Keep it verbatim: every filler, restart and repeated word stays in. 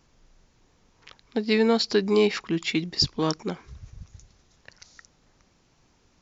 на девяносто дней включить бесплатно